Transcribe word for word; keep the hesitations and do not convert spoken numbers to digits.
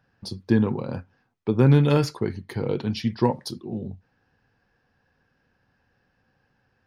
of dinnerware, but then an earthquake occurred and she dropped it all.